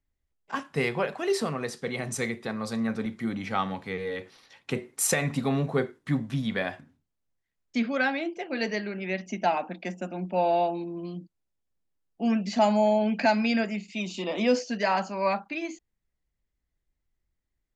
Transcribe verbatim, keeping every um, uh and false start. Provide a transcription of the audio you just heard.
A te, qual- quali sono le esperienze che ti hanno segnato di più, diciamo, che, che senti comunque più vive? Sicuramente quelle dell'università, perché è stato un po' un, un, diciamo, un cammino difficile. Io ho studiato a Pisa